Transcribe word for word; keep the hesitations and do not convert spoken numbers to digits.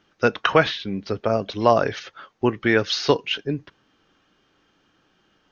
that questions about life would be of such importance.